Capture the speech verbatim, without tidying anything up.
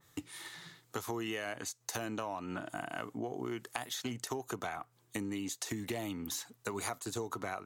before we uh, turned on, uh, what we would actually talk about in these two games that we have to talk about